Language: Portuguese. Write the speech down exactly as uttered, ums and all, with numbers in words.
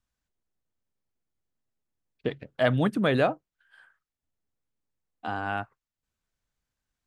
É muito melhor? Ah,